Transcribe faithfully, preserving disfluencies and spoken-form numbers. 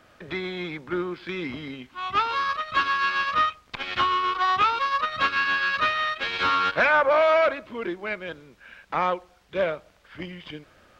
Deep blue sea. And I've already pretty women out there fishing.